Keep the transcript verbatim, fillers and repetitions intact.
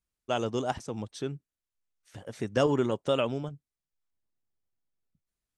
على دول احسن ماتشين في في دوري الابطال عموما.